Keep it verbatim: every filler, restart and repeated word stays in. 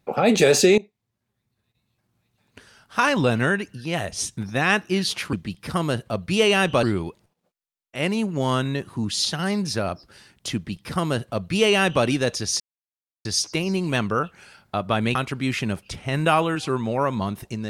Oh, hi, Jesse. Hi, Leonard. Yes, that is true. Become a, a B A I buddy. Anyone who signs up to become a, a B A I buddy, that's a sustaining member uh, by making a contribution of ten dollars or more a month in the